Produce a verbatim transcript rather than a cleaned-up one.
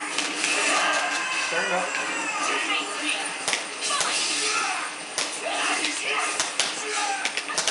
Fair enough.